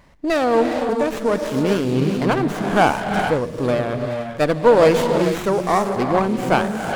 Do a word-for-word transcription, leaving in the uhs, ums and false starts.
No, but that's what you mean, and I'm surprised, Philip Blair, that a boy should be so awfully one-sided.